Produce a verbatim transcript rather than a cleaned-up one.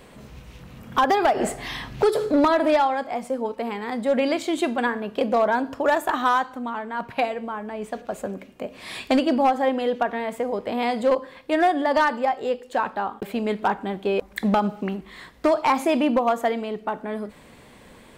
Otherwise कुछ मर्द या औरत ऐसे होते हैं ना जो रिलेशनशिप बनाने के दौरान थोड़ा सा हाथ मारना, पैर मारना ये सब पसंद करते हैं। यानी कि बहुत सारे मेल पार्टनर ऐसे होते हैं जो यू नो लगा दिया एक चाटा फीमेल पार्टनर के बम्प में, तो ऐसे भी बहुत सारे मेल पार्टनर होते हैं।